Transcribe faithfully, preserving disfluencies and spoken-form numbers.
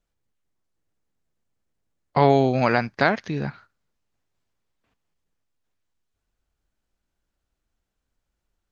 O la Antártida.